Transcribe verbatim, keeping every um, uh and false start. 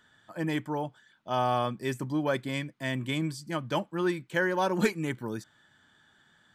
in April um, is the blue-white game, and games, you know, don't really carry a lot of weight in April.